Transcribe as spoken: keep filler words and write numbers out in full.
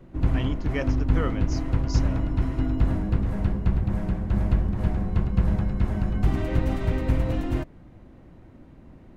I need to get to the pyramids, so.